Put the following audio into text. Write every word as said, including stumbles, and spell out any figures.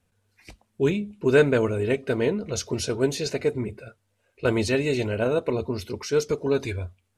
Hui podem veure directament les conseqüències d'aquest mite: la misèria generada per la construcció especulativa.